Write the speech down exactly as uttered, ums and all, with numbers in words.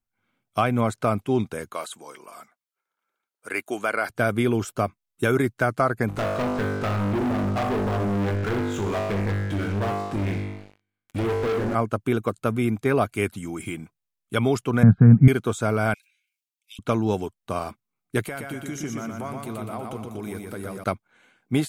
Ainoastaan tuntee kasvoillaan. Riku värähtää vilusta ja yrittää tarkentaa katettaan junan avovalmiin rötsulla pehettyyn lattiin, lieppeiden alta pilkottaviin telaketjuihin ja mustuneeseen irtosälään, mutta luovuttaa ja kääntyy kysymään vankilan autonkuljettajalta, mistä